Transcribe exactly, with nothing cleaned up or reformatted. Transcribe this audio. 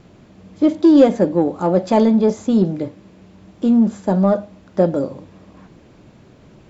Fifty years ago, our challenges seemed insurmountable.